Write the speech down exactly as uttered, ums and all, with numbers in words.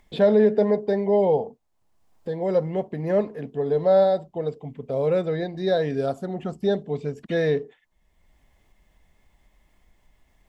Chale, yo también tengo, tengo la misma opinión. El problema con las computadoras de hoy en día y de hace muchos tiempos es que